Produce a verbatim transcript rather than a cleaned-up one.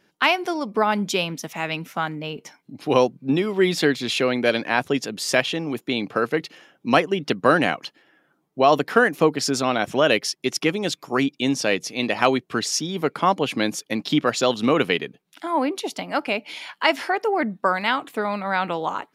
I am the LeBron James of having fun, Nate. Well, new research is showing that an athlete's obsession with being perfect might lead to burnout. While the current focus is on athletics, it's giving us great insights into how we perceive accomplishments and keep ourselves motivated. Oh, interesting. Okay. I've heard the word burnout thrown around a lot.